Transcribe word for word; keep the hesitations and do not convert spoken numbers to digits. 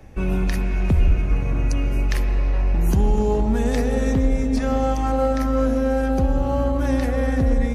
वो